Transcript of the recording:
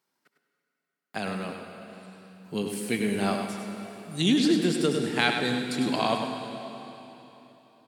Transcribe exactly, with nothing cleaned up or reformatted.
I don't know. We'll figure it out. Usually this doesn't happen too often.